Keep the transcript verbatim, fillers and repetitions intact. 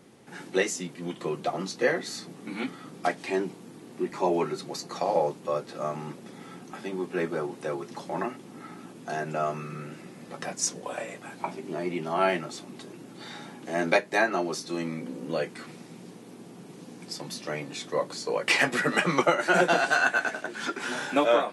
Blasey would go downstairs. Mm-hmm. I can't recall what it was called, but um, I think we played there with Corner, and um, but that's way back. I think ninety-nine or something. And back then I was doing like some strange drugs, so I can't remember. No problem. Uh,